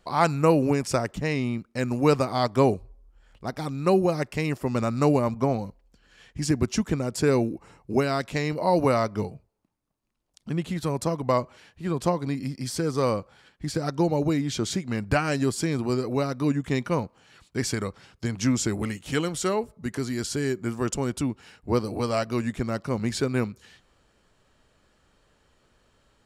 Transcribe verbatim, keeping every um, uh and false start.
I know whence I came and whither I go. Like, I know where I came from and I know where I'm going. He said, but you cannot tell where I came or where I go. And he keeps on talking about, you know, talking, he, he says, uh, he said, I go my way, you shall seek me, and die in your sins. Where, where I go, you can't come. They said, uh, then Jude said, will he kill himself? Because he had said, this verse twenty-two, whether, whether I go, you cannot come. He said to him,